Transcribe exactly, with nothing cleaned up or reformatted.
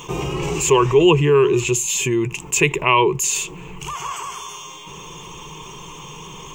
So our goal here is just to take out